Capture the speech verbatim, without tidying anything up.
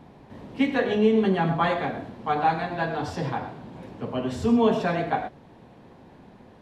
Kita ingin menyampaikan pandangan dan nasihat kepada semua syarikat